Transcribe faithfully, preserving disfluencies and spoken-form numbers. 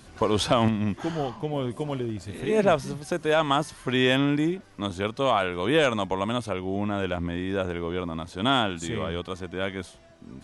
por usar un... ¿Cómo, cómo, cómo le dice? Es la C T A más friendly, ¿no es cierto?, al gobierno, por lo menos alguna de las medidas del gobierno nacional. Sí. Digo, hay otra C T A que es